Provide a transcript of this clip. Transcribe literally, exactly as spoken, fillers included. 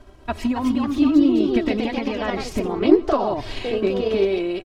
Mi que tenía que llegar este momento en que